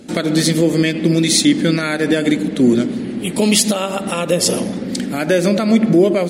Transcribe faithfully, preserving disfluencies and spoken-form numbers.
para o desenvolvimento do município na área de agricultura. E como está a adesão? A adesão está muito boa, para